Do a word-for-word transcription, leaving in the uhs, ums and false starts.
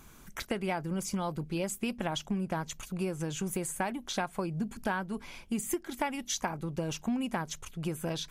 Secretariado Nacional do P S D para as Comunidades Portuguesas, José Cesário, que já foi deputado e secretário de Estado das Comunidades Portuguesas.